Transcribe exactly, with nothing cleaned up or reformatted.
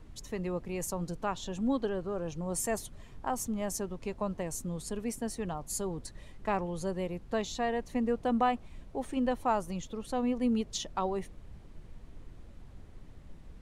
Defendeu a criação de taxas moderadoras no acesso, à semelhança do que acontece no Serviço Nacional de Saúde. Carlos Adérito Teixeira defendeu também o fim da fase de instrução e limites ao